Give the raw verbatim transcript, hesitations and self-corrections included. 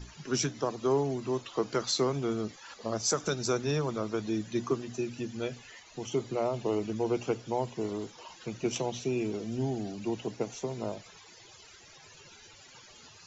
Brigitte Bardot ou d'autres personnes. À certaines années, on avait des, des comités qui venaient pour se plaindre des mauvais traitements que qu'on était censé, nous ou d'autres personnes, à,